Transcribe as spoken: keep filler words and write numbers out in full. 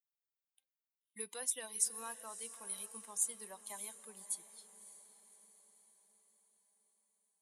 Le poste leur est souvent accordé pour les récompenser de leur carrière politique.